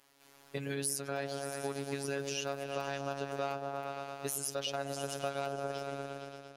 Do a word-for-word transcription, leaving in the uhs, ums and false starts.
In Österreich, wo die Gesellschaft beheimatet war, ist es wahrscheinlich das Paradebeispiel.